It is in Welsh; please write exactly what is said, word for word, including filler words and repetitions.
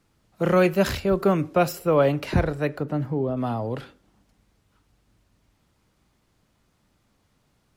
Roeddech chi o gwmpas ddoe yn cerdded gyda nhw am awr.